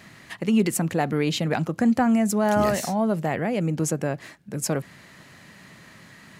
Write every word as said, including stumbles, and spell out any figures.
I think you did some collaboration with Uncle Kentang as well. Yes. All of that, right? I mean, those are the, the sort of